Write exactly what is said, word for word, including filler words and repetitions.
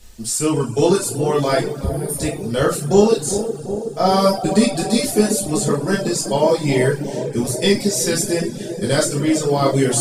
silver bullets, more like I think Nerf bullets. Uh, the, de the defense was horrendous all year. It was inconsistent, and that's the reason why we are